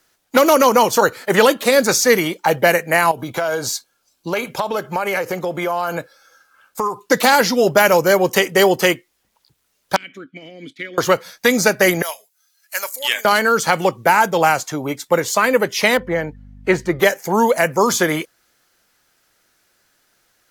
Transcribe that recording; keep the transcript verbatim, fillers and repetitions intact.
No, no, no, no. Sorry. If you like Kansas City, I'd bet it now because late public money, I think, will be on for the casual betto. They will take, they will take Patrick Mahomes, Taylor Swift, things that they know. And the 49ers yeah. have looked bad the last two weeks, but a sign of a champion is to get through adversity.